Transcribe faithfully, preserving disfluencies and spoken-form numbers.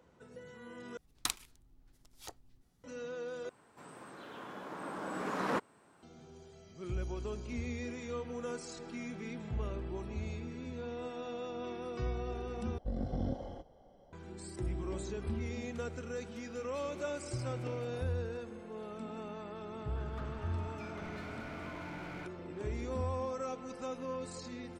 Βλέπω τον Κύριο μου να σκύβει μ' αγωνία, στην προσευχή να τρέχει δρότα σαν το αίμα. Είναι η ώρα που θα δώσει